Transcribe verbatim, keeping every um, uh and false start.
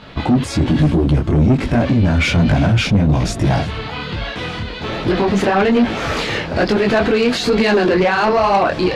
Kupci ili vodja projekta je naša današnja gostja. Lepo pozdravljeni. Torej, ta projekt Študija na daljavo